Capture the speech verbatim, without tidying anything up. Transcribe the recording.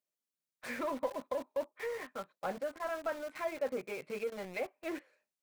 아 완전 사랑받는 사위가 되게 되겠는데?